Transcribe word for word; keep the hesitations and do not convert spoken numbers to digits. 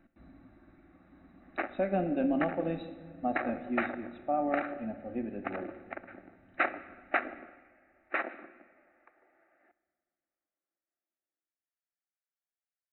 Second, the monopolists must have used its power in a prohibited way.